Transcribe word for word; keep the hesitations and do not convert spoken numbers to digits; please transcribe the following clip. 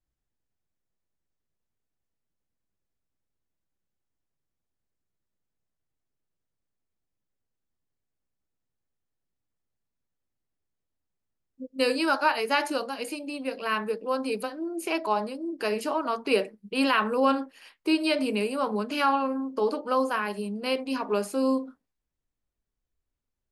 Nếu như mà các bạn ấy ra trường, các bạn ấy xin đi việc làm việc luôn thì vẫn sẽ có những cái chỗ nó tuyển đi làm luôn. Tuy nhiên thì nếu như mà muốn theo tố thục lâu dài thì nên đi học luật sư.